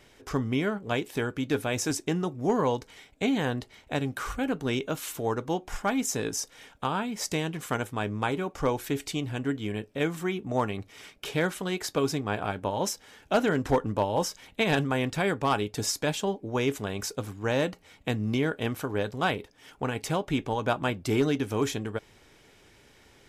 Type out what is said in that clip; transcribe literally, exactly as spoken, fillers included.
premier light therapy devices in the world and at incredibly affordable prices. I stand in front of my Mito Pro fifteen hundred unit every morning, carefully exposing my eyeballs, other important balls, and my entire body to special wavelengths of red and near-infrared light. When I tell people about my daily devotion to